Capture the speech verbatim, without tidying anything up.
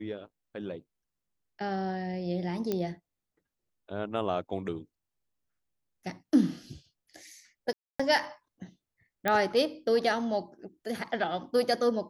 uh, hơi lệch. Ờ, vậy là cái gì vậy? Uh, nó là con đường. Cả... Tức á. Rồi tiếp, tôi cho ông một rồi tôi cho tôi một